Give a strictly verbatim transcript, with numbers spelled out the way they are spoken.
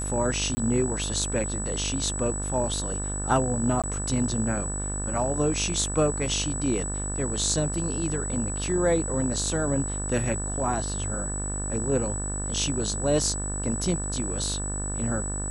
far as she knew or suspected that she spoke falsely, I will not pretend to know. But although she spoke as she did, there was something either in the curate or in the sermon that had quieted her a little, and she was less contemptuous in her